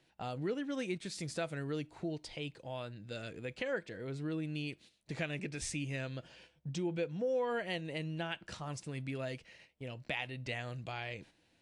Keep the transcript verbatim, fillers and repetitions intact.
Uh, really, really interesting stuff and a really cool take on the the character. It was really neat to kind of get to see him do a bit more and and not constantly be like, you know, batted down by